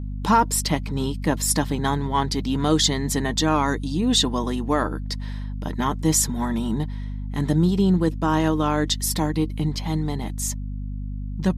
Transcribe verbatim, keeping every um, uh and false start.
Pop's technique of stuffing unwanted emotions in a jar usually worked, but not this morning, and the meeting with BioLarge started in ten minutes. The